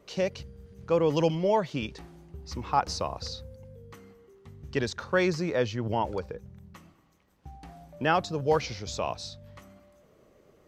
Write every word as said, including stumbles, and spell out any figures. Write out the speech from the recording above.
kick, go to a little more heat, some hot sauce. Get as crazy as you want with it. Now to the Worcestershire sauce.